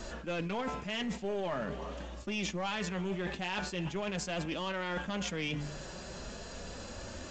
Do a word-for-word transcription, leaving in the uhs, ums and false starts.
the North Penn Four. Please rise and remove your caps and join us as we honor our country.